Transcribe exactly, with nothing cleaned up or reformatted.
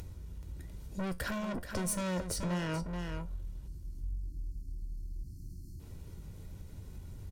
You can't desert now.